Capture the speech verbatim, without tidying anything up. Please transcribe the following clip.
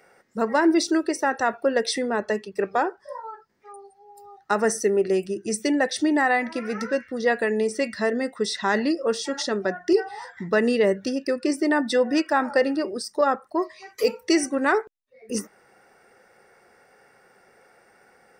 भगवान विष्णु के साथ आपको लक्ष्मी माता की कृपा अवश्य मिलेगी। इस दिन लक्ष्मी नारायण की विधिवत पूजा करने से घर में खुशहाली और सुख संपत्ति बनी रहती है, क्योंकि इस दिन आप जो भी काम करेंगे उसको आपको इकतीस गुना इस